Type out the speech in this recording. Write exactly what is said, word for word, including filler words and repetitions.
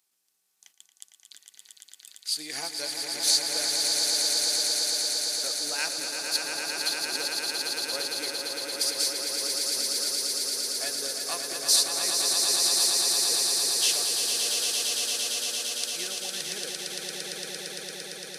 So you have that respect, that laughing, right here, and then up inside it, you don't want to hit it.